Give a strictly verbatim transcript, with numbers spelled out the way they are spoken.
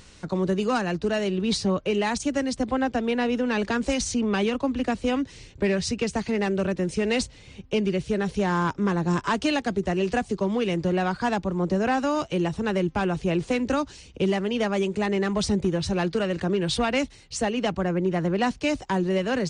Como te digo, a la altura del Viso. En la A siete en Estepona también ha habido un alcance sin mayor complicación, pero sí que está generando retenciones en dirección hacia Málaga. Aquí en la capital el tráfico muy lento en la bajada por Montedorado, en la zona del Palo hacia el centro, en la avenida Valle Inclán en ambos sentidos a la altura del Camino Suárez, salida por avenida de Velázquez, alrededores